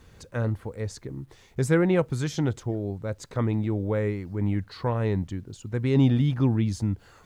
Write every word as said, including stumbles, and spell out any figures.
and for Eskom. Is there any opposition at all that's coming your way when you try and do this? Would there be any legal reason